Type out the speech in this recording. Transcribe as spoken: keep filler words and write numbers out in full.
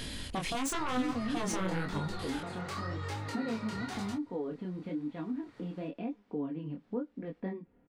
If he's alive, he's honorable. Mới đây thông báo của chương trình chống hát i vê/AIDS của Liên Hiệp Quốc đưa tin